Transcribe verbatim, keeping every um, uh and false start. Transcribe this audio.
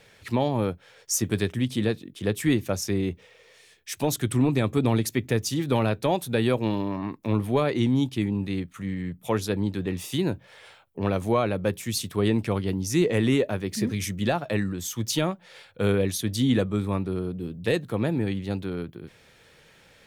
Euh, c'est peut-être lui qui l'a, qui l'a tué. Enfin, c'est... Je pense que tout le monde est un peu dans l'expectative, dans l'attente. D'ailleurs, on, on le voit, Amy, qui est une des plus proches amies de Delphine, on la voit à la battue citoyenne qui est organisée. Elle est avec Cédric mmh. Jubilard, elle le soutient. Euh, elle se dit, il a besoin de, de, d'aide quand même. Il vient de... de...